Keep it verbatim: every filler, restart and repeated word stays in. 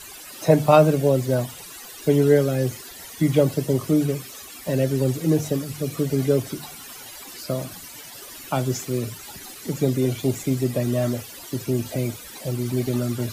ten positive ones now, when you realize you jump to conclusions and everyone's innocent until proven guilty. So obviously it's going to be interesting to see the dynamic between Tank and these media members.